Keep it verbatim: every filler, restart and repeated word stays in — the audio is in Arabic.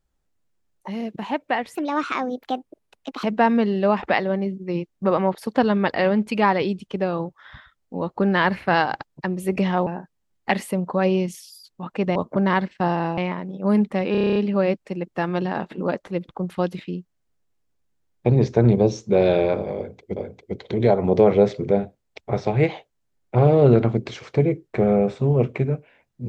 أه بحب ارسم لوح قوي بجد. بحب بحبها. اعمل لوح بالوان الزيت، ببقى مبسوطه لما الالوان تيجي على ايدي كده و... واكون عارفه امزجها وارسم كويس وكده، واكون عارفه. يعني وانت ايه الهوايات اللي بتعملها في الوقت اللي بتكون فاضي فيه؟ استني استني بس ده، انت كنت كنت بتقولي على موضوع الرسم ده. اه صحيح. اه ده انا كنت شفت لك آه، صور كده